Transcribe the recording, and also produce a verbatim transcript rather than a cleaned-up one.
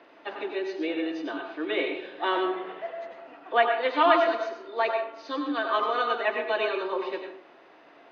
I've convinced me that it's not for me. Um, like, there's always, like, like sometimes on one of them, everybody on the whole ship